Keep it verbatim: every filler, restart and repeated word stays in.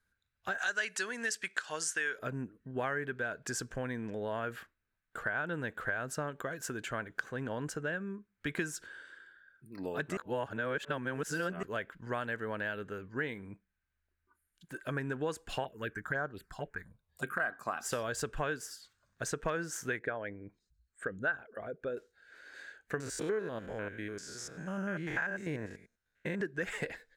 Are they doing this because they're worried about disappointing the live crowd and their crowds aren't great, so they're trying to cling on to them? Because Lord, I did, well, I know it's not, I mean, was it like run everyone out of the ring? I mean, there was pop, like the crowd was popping. The crowd clapped. So I suppose, I suppose they're going from that, right? But from the storyline point of view, it's just, no, no, you had the ending. Ended there.